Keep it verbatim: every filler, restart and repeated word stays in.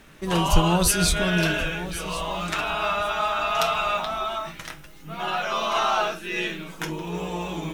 این التماسش کنید.